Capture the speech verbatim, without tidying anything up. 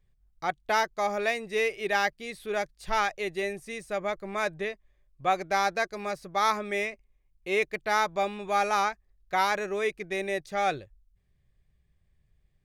अट्टा कहलनि जे इराकी सुरक्षा एजेन्सीसभक मध्य बगदादक मस्बाहमे एक टा बमवला कार रोकि देने छल।